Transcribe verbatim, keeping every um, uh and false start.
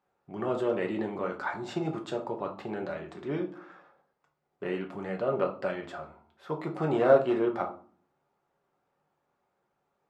무너져 내리는 걸 간신히 붙잡고 버티는 날들을 매일 보내던 몇 달 전, 속 깊은 이야기를 바,